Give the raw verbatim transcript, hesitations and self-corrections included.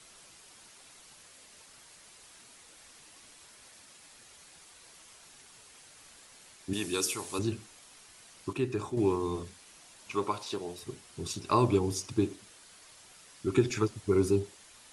Oui, bien sûr, vas-y. Ok, Tejo, euh, tu vas partir en, en site A ou bien en site B? Lequel tu vas sécuriser?